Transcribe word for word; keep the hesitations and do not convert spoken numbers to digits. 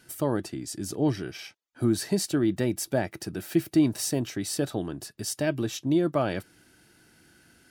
authorities is Orges, whose history dates back to the fifteenth century settlement established nearby.